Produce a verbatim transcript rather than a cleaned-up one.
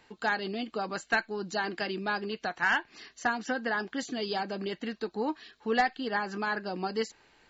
कार्यान्वयनको अवस्थाको जानकारी माग्ने तथा सांसद रामकृष्ण यादव नेतृत्वको हुलाकी राजमार्ग मधेस